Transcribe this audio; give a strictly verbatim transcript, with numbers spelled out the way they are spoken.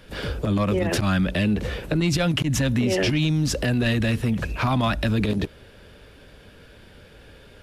a lot of yeah. the time. And and these young kids have these yeah. dreams, and they, they think, how am I ever going to